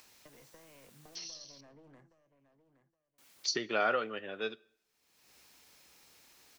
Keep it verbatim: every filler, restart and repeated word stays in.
Sí, claro, imagínate